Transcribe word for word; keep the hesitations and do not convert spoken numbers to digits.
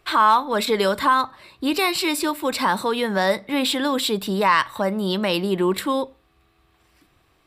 好，我是刘涛，一站式修复产后孕纹，瑞士路试提雅，还你美丽如初。